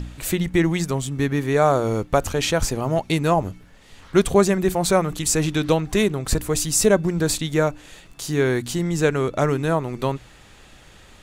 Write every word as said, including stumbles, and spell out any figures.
Felipe Luis dans une B B V A euh, pas très chère, c'est vraiment énorme. Le troisième défenseur, donc il s'agit de Dante, donc cette fois-ci c'est la Bundesliga qui, euh, qui est mise à l'honneur. Donc Dante